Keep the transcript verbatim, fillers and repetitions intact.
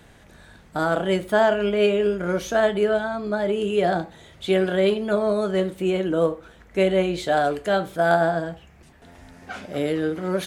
a rezarle el rosario a María, si el reino del cielo queréis alcanzar. El rosario